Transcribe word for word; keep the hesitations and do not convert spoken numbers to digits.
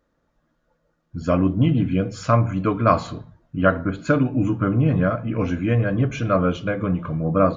"Zaludnili więc sam widok lasu, jakby w celu uzupełnienia i ożywienia nieprzynależnego nikomu obrazu."